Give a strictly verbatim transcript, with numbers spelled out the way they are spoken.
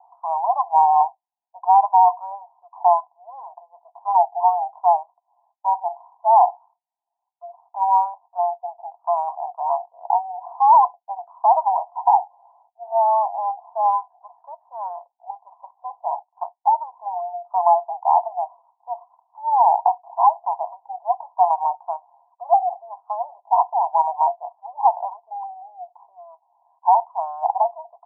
for a little while, the God of all grace who called you to his eternal glory in Christ will himself restore, strengthen, confirm, and ground you. I mean, how incredible is that? You know, and so the scripture, which is sufficient for everything we need for life and godliness, is just full of counsel that we can give to someone like her. We don't need to be afraid to counsel a woman like this. We have everything we need to help her. But I think the